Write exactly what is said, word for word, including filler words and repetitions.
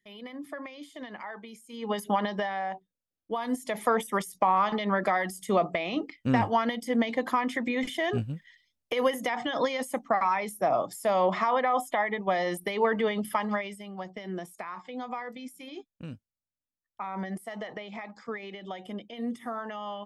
chain information, and R B C was one of the ones to first respond in regards to a bank mm. that wanted to make a contribution. Mm-hmm. It was definitely a surprise, though. So how it all started was they were doing fundraising within the staffing of R B C mm. um, and said that they had created like an internal